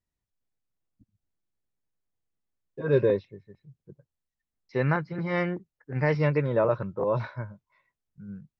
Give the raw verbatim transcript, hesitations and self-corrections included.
对对对，是是是是的。行，那今天很开心跟你聊了很多，嗯。